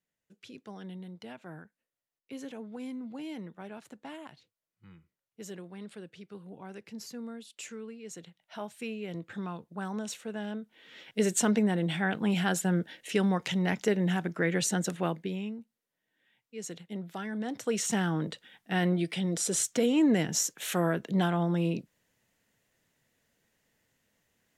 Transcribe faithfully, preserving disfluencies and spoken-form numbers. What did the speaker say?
people in an endeavor, is it a win-win right off the bat? Hmm. Is it a win for the people who are the consumers, truly? Is it healthy and promote wellness for them? Is it something that inherently has them feel more connected and have a greater sense of well-being? Is it environmentally sound and you can sustain this for not only